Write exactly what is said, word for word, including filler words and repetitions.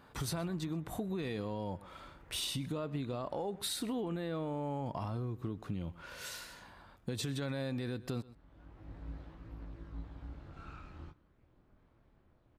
부산은 지금 폭우예요. 비가 비가 억수로 오네요. 아유, 그렇군요. 며칠 전에 내렸던